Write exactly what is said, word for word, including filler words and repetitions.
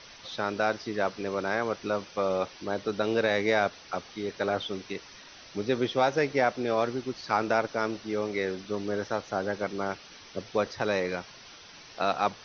शानदार चीज आपने बनाया, मतलब अ, मैं तो दंग रह गया आप, आपकी ये कला सुन के। मुझे विश्वास है कि आपने और भी कुछ शानदार काम किए होंगे जो मेरे साथ साझा करना आपको अच्छा लगेगा। अ, आप